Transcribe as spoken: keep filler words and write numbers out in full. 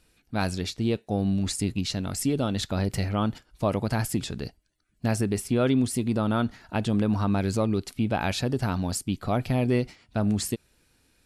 و از رشته قم موسیقی شناسی دانشگاه تهران فارغ التحصیل شده. نزد بسیاری موسیقیدانان از جمله محمد رضا لطفی و ارشد طهماسبی کار کرده و موسیقی